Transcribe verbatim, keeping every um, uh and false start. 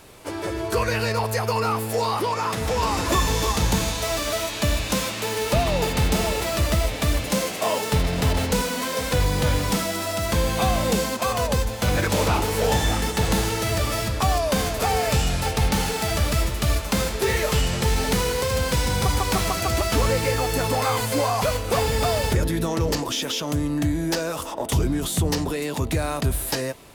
Tolérez l'entière dans la foi, dans la foi. Perdu dans l'ombre, cherchant une lueur, entre murs sombres et regards de fer.